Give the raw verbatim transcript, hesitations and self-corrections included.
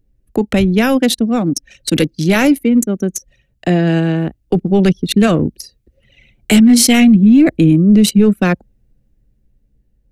Kom bij jouw restaurant. Zodat jij vindt dat het uh, op rolletjes loopt. En we zijn hierin dus heel vaak